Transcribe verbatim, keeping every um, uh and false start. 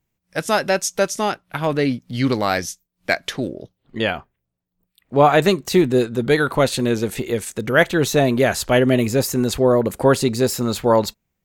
That's not that's that's not how they utilize that tool. Yeah. Well, I think too the the bigger question is if if the director is saying, yes, Spider-Man exists in this world, of course he exists in this world.